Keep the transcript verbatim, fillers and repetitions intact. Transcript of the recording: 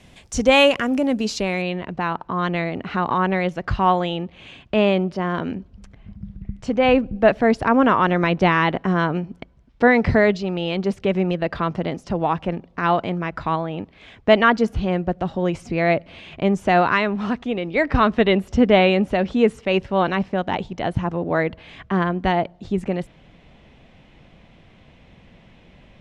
Today, I'm going to be sharing about honor and how honor is a calling. And um, today, but first, I want to honor my dad um, for encouraging me and just giving me the confidence to walk in, out in my calling. But not just him, but the Holy Spirit. And so I am walking in your confidence today. And so he is faithful, and I feel that he does have a word um, that he's going to